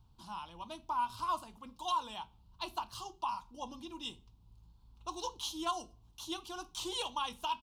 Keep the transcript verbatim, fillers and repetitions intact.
หาอะไรวะแม่งปลาข้าวใส่กูเป็นก้อนเลยอะไอสัตว์เข้าปากกูมึงคิดดูดิแล้วกูต้องเคี้ยวเคี้ยวเคี้ยวแล้วขี้ออกมาไอสัตว์